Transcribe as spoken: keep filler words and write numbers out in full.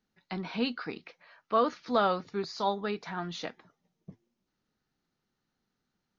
and Hay Creek both flow through Solway Township.